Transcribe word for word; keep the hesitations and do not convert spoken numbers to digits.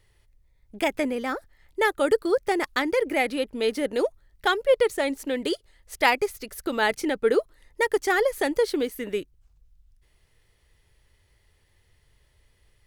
గత నెల నా కొడుకు తన అండర్ గ్రాడ్యుయేట్ మేజర్ను కంప్యూటర్ సైన్స్ నుండి స్టాటిస్టిక్స్కు మార్చినప్పుడు నాకు చాలా సంతోషమేసింది.